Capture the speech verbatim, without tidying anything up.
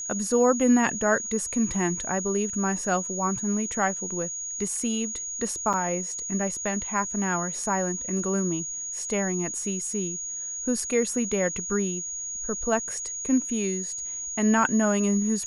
Absorbed in that dark discontent, I believed myself wantonly trifled with, deceived, despised, and I spent half an hour silent and gloomy, staring at C C, who scarcely dared to breathe, perplexed, confused, and not knowing in whose